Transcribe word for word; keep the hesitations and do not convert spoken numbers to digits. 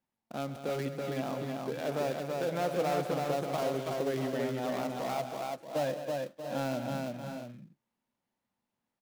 Um, so he, you know, as I, and that's what I was impressed by, was just the way he ran that last lap. But, but, um, um